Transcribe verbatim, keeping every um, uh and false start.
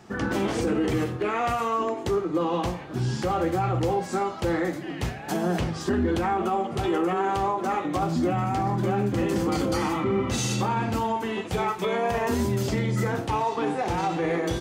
Setting it down for the law, starting out of old something. Strictly down, don't play around, got bust ground, got case running around. By no means I'm ready, she's got always a habit.